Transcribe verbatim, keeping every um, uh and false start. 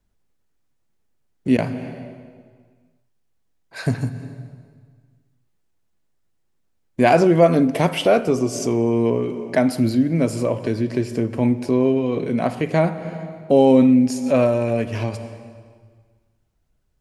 Ja. Ja, also wir waren in Kapstadt, das ist so ganz im Süden, das ist auch der südlichste Punkt so in Afrika. Und äh, ja,